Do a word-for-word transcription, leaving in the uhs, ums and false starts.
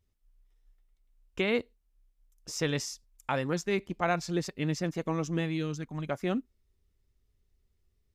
que se les, además de equiparárseles en esencia con los medios de comunicación,